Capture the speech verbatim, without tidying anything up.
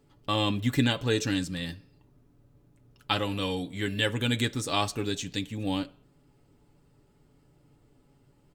Um, you cannot play a trans man. I don't know. You're never going to get this Oscar that you think you want.